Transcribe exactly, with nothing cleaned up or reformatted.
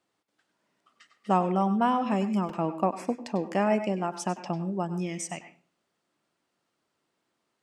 流浪貓喺牛頭角福淘街嘅垃圾桶搵野食